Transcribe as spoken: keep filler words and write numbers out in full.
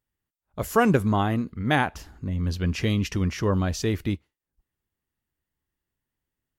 A friend of mine, Matt, name has been changed to ensure my safety,